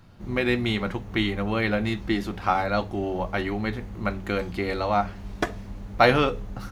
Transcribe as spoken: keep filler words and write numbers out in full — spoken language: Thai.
ไม่ได้มีมาทุกปีนะเว้ยแล้วนี่ปีสุดท้ายแล้วกูอายุไม่มันเกินเกณฑ์แล้วว่ะไปเถอะ